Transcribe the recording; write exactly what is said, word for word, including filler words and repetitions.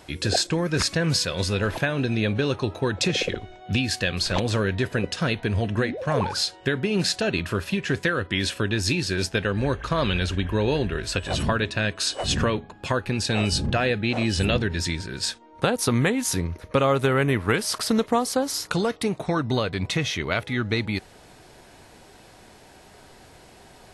to store the stem cells that are found in the umbilical cord tissue. These stem cells are a different type and hold great promise. They're being studied for future therapies for diseases that are more common as we grow older, such as heart attacks, stroke, Parkinson's, diabetes, and other diseases. That's amazing. But are there any risks in the process? Collecting cord blood and tissue after your baby